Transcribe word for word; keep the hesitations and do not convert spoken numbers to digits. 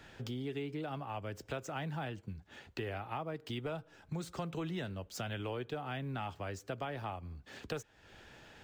G-Regel am Arbeitsplatz einhalten. Der Arbeitgeber muss kontrollieren, ob seine Leute einen Nachweis dabei haben. Das